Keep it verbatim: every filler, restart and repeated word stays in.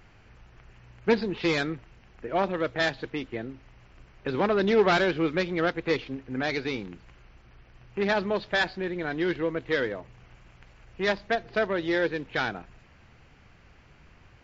Vincent Sheehan, the author of A Past to Peek In, is one of the new writers who is making a reputation in the magazines. He has most fascinating and unusual material. He has spent several years in China.